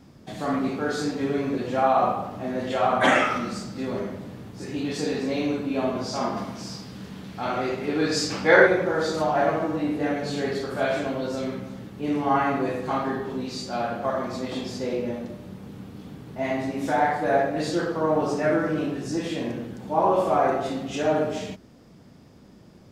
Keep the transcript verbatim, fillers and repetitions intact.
from the person doing the job and the job that he's doing. So he just said his name would be on the summons. Um, it, it was very impersonal. I don't believe demonstrates professionalism in line with Concord Police uh, Department's mission statement. And the fact that Mister Pearl was never in a position qualified to judge